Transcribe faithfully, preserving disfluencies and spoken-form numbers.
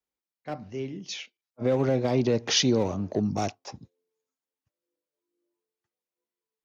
Cap d'ells va veure gaire acció en combat.